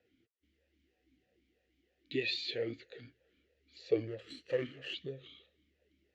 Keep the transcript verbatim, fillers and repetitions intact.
Десятка самых страшных.